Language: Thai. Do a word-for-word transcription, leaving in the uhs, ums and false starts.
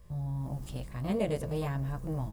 อ๋อโอเคค่ะงั้นเดี๋ยวเดี๋ยวจะพยายามนะคะคุณหมอ